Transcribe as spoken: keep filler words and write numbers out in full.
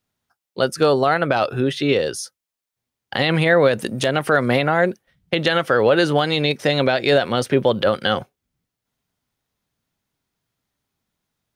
Let's go learn about who she is. I am here with Jennifer Maynard. Hey, Jennifer, what is one unique thing about you that most people don't know?